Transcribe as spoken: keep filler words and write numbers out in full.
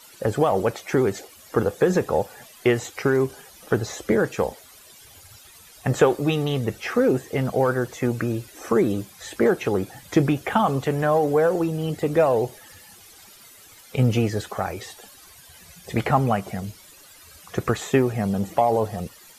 as well. What's true is for the physical is true for the spiritual. And so we need the truth in order to be free spiritually, to become, to know where we need to go in Jesus Christ, to become like Him, to pursue Him and follow Him.